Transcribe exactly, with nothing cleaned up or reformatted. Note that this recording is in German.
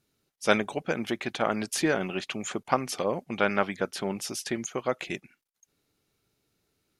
Seine Gruppe entwickelte eine Zieleinrichtung für Panzer und ein Navigationssystem für Raketen.